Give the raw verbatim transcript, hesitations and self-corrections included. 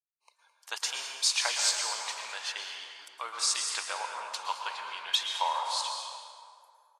The Thames Chase Joint Committee oversees development of the community forest.